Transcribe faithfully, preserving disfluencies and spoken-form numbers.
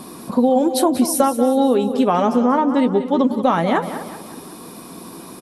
그거 엄청 비싸고 인기 많아서 사람들이 못 보던 그거 아니야?